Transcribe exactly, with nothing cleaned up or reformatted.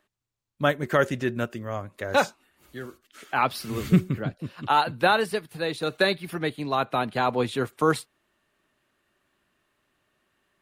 Mike McCarthy did nothing wrong, guys. You're absolutely correct. Uh, that is it for today's show. Thank you for making Locked On Cowboys your first